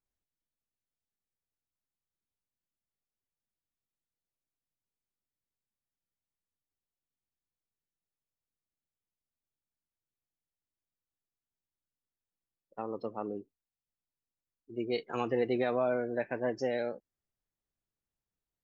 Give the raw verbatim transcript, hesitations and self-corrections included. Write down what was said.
তাহলে তো ভালোই। এদিকে আমাদের এদিকে আবার দেখা যায় যে